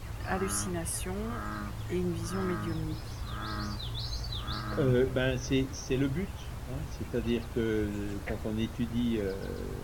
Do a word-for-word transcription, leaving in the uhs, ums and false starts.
hallucination et une vision médiumnique? Heu, ben, c'est c'est le but, hein. C'est-à-dire que quand on étudie, heu